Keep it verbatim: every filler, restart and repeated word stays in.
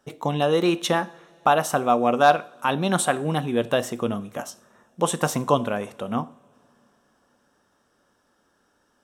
con la derecha para salvaguardar al menos algunas libertades económicas. Vos estás en contra de esto, ¿no?